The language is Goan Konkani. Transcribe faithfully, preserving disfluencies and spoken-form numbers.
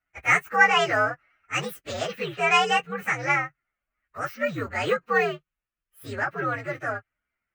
आताच कॉल आयलो आणि स्पेल फिल्टर आयल्यात म्हूण सांगला. कसलो योगायोग पळय. सेवा पुरवण करतो.